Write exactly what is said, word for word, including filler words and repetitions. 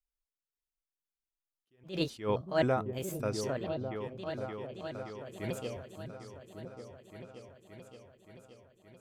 Dirigió la estación.